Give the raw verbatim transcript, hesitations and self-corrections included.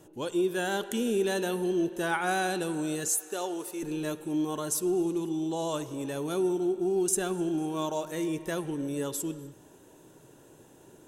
وإذا قيل لهم تعالوا يستغفر لكم رسول الله لووا رؤوسهم ورأيتهم يصدون